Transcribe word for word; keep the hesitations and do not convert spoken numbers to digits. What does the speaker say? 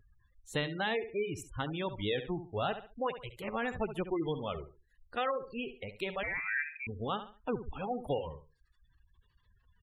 চেন্নাইৰ এই স্থানীয় বিয়েৰটোৰ সোৱাদ মই একেবাৰে সহ্য কৰিব নোৱাৰো কাৰণ ই একেবাৰে নোহোৱা আৰু ভয়ংকৰ